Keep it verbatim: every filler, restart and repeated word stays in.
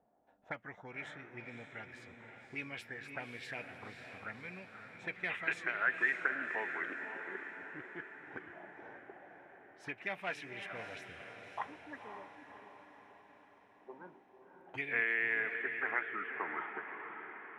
θα προχωρήσει η δημοκράτηση. Είμαστε στα μισά του πρώτου προγραμμένου. Σε ποια φάση... Σε ποια φάση βρισκόμαστε? Κύριε... Ε, σε ποια φάση βρισκόμαστε?